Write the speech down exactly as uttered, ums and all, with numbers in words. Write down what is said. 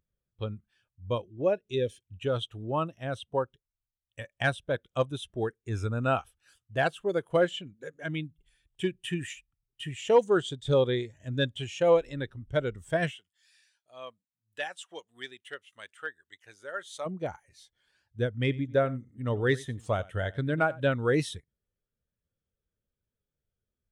But what if just one aspect aspect of the sport isn't enough? That's where the question, I mean, to to to show versatility and then to show it in a competitive fashion, uh, that's what really trips my trigger, because there are some guys that may be done, you know, racing flat track, and they're not done racing.